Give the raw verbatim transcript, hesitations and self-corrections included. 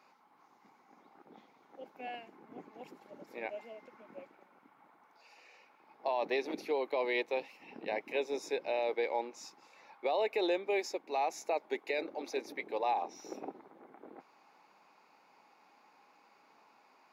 Of uh, worstelen, dat ja. Daar zal het ook nog bij komen. Oh, deze moet je ook al weten. Ja, Chris is uh, bij ons. Welke Limburgse plaats staat bekend om zijn speculaas?